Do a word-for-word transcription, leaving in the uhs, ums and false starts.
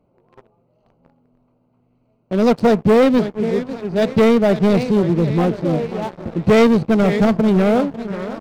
And it looks like Dave is, is that Dave? I can't see because Mark's not. Dave is going to accompany her.